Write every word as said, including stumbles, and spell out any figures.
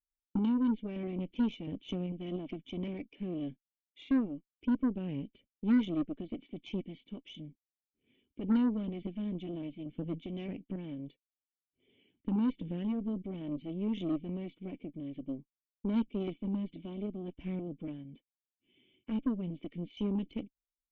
No one's wearing a t-shirt showing their love of generic cola. Sure, people buy it, usually because it's the cheapest option. But no one is evangelizing for the generic brand. The most valuable brands are usually the most recognizable. Nike is the most valuable apparel brand. Apple wins the consumer tech